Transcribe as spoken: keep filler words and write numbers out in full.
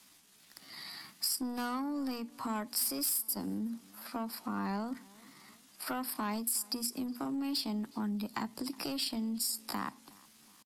Snow Leopard System profile provides this information on the application stat.